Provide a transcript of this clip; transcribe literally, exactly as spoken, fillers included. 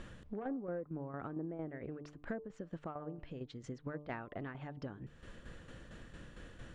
One word more on the manner in which the purpose of the following pages is worked out, and I have done.